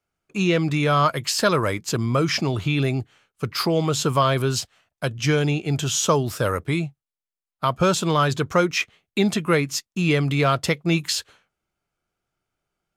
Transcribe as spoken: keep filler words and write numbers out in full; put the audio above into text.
E M D R accelerates emotional healing for trauma survivors, a journey into soul therapy. Our personalized approach integrates E M D R techniques